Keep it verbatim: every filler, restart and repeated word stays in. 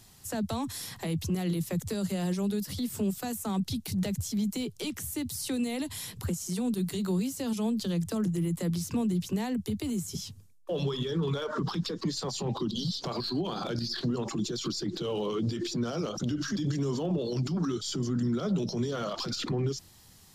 sapin. À Épinal, les facteurs et agents de tri font face à un pic d'activité exceptionnel. Précision de Grégory Sergent, directeur de l'établissement d'Épinal P P D C. En moyenne, on a à peu près quatre mille cinq cents colis par jour à distribuer, en tout cas sur le secteur d'Épinal. Depuis début novembre, on double ce volume-là, donc on est à pratiquement neuf